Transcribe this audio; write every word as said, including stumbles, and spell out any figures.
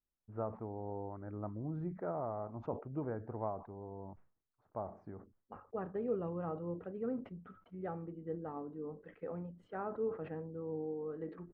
usato nella musica, non so, tu dove hai trovato spazio? Ma guarda, io ho lavorato praticamente in tutti gli ambiti dell'audio, perché ho iniziato facendo le troupe